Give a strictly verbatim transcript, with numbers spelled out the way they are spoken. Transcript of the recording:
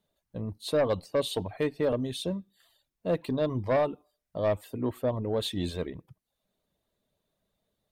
Nettaɣ-d taṣebḥit iɣmisen akken ad nḍall ɣef tlufa n wass yezrin.